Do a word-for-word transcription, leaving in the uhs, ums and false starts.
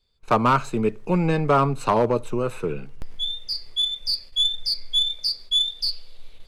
vermag sie mit unnennbarem Zauber zu erfüllen.